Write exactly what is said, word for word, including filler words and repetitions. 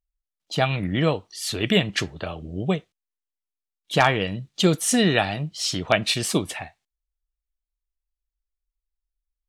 将鱼肉随便煮得无味，家人就自然喜欢吃素菜。